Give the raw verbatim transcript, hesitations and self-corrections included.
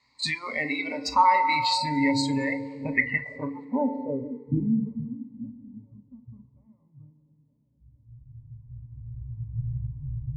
stew and even a Thai beef stew yesterday that the kids said was good. So